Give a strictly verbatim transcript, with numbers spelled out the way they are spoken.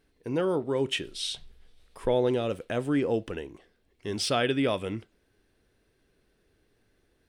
and there are roaches crawling out of every opening inside of the oven.